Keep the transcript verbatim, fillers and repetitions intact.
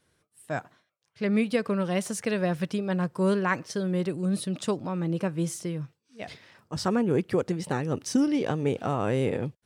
før. Klamydia og gonorrhea, så skal det være, fordi man har gået lang tid med det uden symptomer, og man ikke har vidst det jo. Ja. Og så har man jo ikke gjort det, vi snakkede om tidligere med at, øh,